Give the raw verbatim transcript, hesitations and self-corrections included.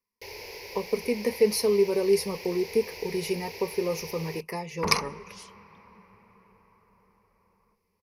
El partit defensa el liberalisme polític originat pel filòsof americà John Rawls.